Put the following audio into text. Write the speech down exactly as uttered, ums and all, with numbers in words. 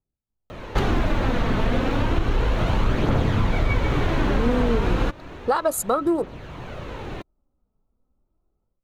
لا بس برضو